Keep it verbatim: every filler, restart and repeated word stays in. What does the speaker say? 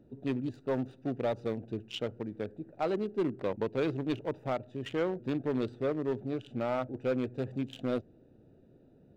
bliską współpracę tych trzech politechnik, ale nie tylko, bo to jest również otwarcie się tym pomysłem również na uczelnie techniczne.